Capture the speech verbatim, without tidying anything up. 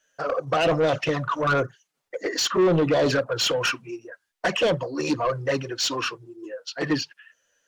uh, bottom left-hand corner, screwing you guys up on social media. I can't believe how negative social media is. I just,